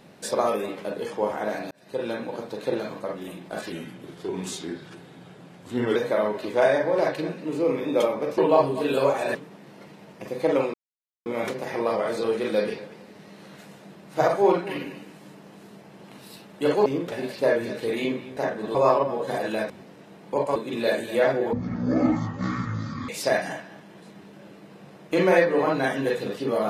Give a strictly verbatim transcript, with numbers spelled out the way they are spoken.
إصرار الإخوة على أن أتكلم وقد تكلم قبلي أخي الدكتور مسلم فيما ذكره كفاية، ولكن نزول من عند رغبته الله جل وعلا أتكلم بما فتح الله عز وجل به. فأقول يقول في كتابه الكريم تعبد الله ربك ألا وقل إلا إياه إحسانا إما يبلغن عندك الكبر